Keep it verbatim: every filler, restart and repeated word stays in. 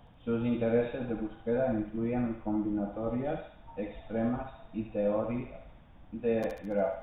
Sus intereses de búsqueda incluían combinatorias extremas y teoría de grafos.